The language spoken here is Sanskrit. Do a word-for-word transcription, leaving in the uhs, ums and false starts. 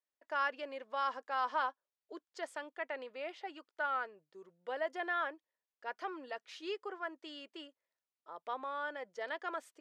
कार्यनिर्वाहकाः उच्चसङ्कटनिवेशयुक्तान् दुर्बलजनान् कथं लक्ष्यीकुर्वन्ति इति अपमानजनकमस्ति।